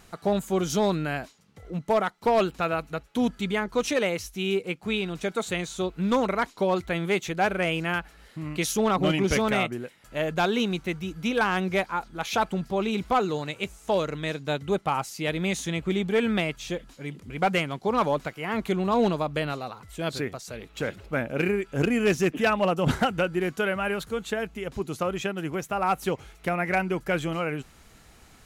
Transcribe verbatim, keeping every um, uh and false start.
comfort zone un po' raccolta da, da tutti i biancocelesti, e qui in un certo senso non raccolta invece da Reina, mm, che su una conclusione eh, dal limite di, di Lang ha lasciato un po' lì il pallone, e Vormer da due passi ha rimesso in equilibrio il match, ribadendo ancora una volta che anche l'uno a uno va bene alla Lazio, eh, per sì, passare il certo. Beh, ri- riresettiamo la domanda al direttore Mario Sconcerti. Appunto stavo dicendo di questa Lazio che ha una grande occasione. Ora